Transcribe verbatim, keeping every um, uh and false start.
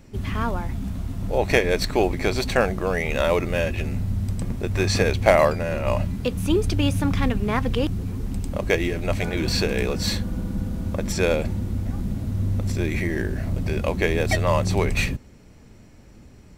Power. Okay, that's cool because this turned green. I would imagine that this has power now. It seems to be some kind of navigation. Okay, you have nothing new to say. Let's let's uh let's see here. Okay, that's an on switch.